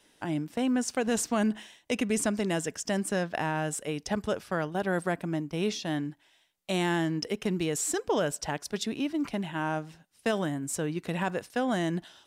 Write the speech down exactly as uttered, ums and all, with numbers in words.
I am famous for this one. It could be something as extensive as a template for a letter of recommendation. And it can be as simple as text, but you even can have fill in. So you could have it fill in